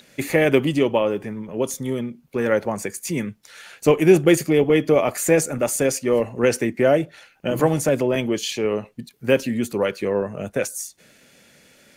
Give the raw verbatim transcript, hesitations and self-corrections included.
we had a video about it in what's new in Playwright one sixteen. So it is basically a way to access and assess your REST A P I uh, from inside the language uh, that you use to write your uh, tests.